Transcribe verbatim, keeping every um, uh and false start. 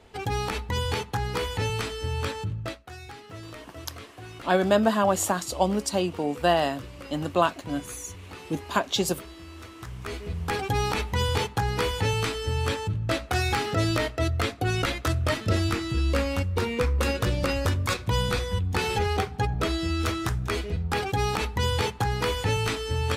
I remember how I sat on the table there in the blackness with patches of